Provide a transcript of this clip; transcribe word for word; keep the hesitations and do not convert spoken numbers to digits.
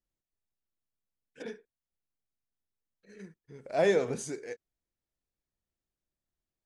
ايوه بس